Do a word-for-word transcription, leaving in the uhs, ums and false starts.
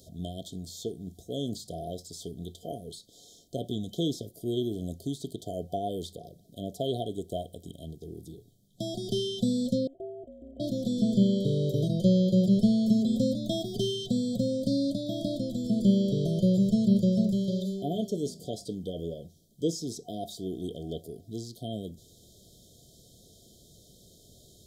matching certain playing styles to certain guitars. That being the case, I've created an acoustic guitar buyer's guide, and I'll tell you how to get that at the end of the review. On to this custom double O. This is absolutely a looker. This is kind of like